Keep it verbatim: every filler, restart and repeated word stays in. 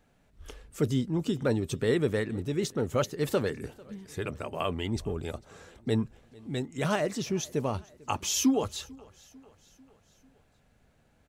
Fordi nu gik man jo tilbage ved valget, men det vidste man først efter valget, selvom der var jo meningsmålinger. Men, men jeg har altid syntes, det var absurd